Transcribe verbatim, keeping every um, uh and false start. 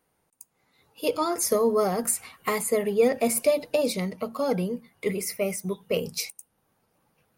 He also works as a real estate agent according to his Facebook page.